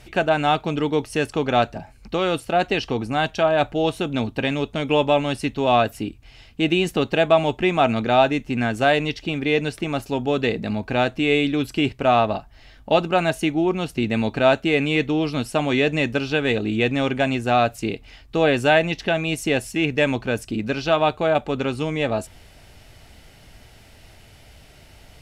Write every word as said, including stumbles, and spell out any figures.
nikada nakon Drugog svjetskog rata. To je od strateškog značaja, posebno u trenutnoj globalnoj situaciji. Jedinstvo trebamo primarno graditi na zajedničkim vrijednostima slobode, demokratije i ljudskih prava. Odbrana sigurnosti i demokratije nije dužnost samo jedne države ili jedne organizacije. To je zajednička misija svih demokratskih država koja podrazumijeva